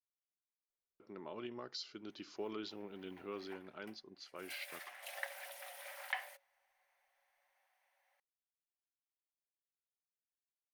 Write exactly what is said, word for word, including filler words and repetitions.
Im Audimax findet die Vorlesung in den Hörsälen eins und zwei statt.